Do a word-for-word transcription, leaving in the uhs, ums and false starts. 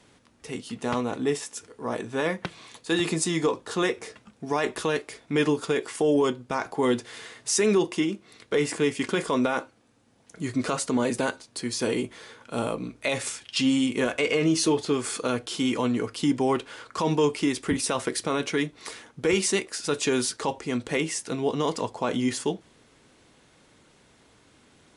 take you down that list right there. So as you can see, you've got click, right click, middle click, forward, backward, single key. Basically, if you click on that, you can customize that to say um, F, G, uh, any sort of uh, key on your keyboard. Combo key is pretty self-explanatory. Basics such as copy and paste and whatnot are quite useful.